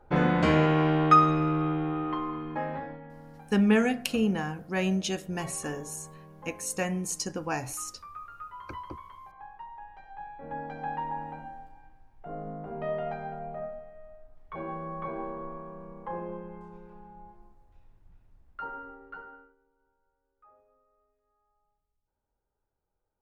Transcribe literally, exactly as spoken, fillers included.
The Mirakyna range of mesas extends to the west.